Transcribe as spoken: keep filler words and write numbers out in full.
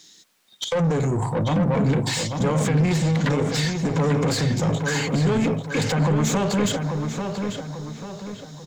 son de lujo, ¿no? Yo feliz de, de, de poder presentar. Y hoy está con nosotros